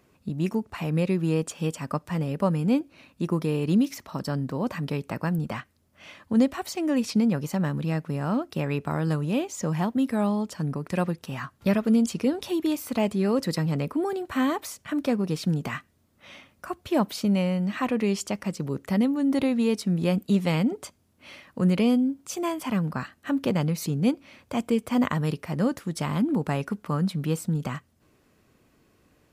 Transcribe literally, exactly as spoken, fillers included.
이 미국 발매를 위해 재작업한 앨범에는 이 곡의 리믹스 버전도 담겨 있다고 합니다. 오늘 팝스 잉글리시는 여기서 마무리하고요. Gary Barlow의 So Help Me Girl 전곡 들어볼게요. 여러분은 지금 케이비에스 라디오 조정현의 Good Morning Pops 함께하고 계십니다. 커피 없이는 하루를 시작하지 못하는 분들을 위해 준비한 이벤트. 오늘은 친한 사람과 함께 나눌 수 있는 따뜻한 아메리카노 두 잔 모바일 쿠폰 준비했습니다.